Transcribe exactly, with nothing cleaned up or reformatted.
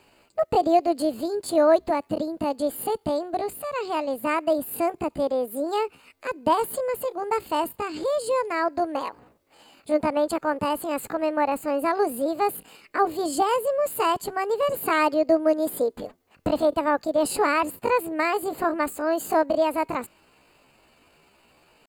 No período de vinte e oito a trinta de setembro, será realizada em Santa Terezinha a décima segunda Festa Regional do Mel. Juntamente acontecem as comemorações alusivas ao vigésimo sétimo aniversário do município. A prefeita Valquíria Schwartz traz mais informações sobre as atrações.